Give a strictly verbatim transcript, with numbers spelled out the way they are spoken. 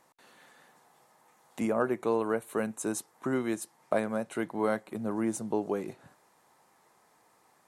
The article references previous biometric work in a reasonable way.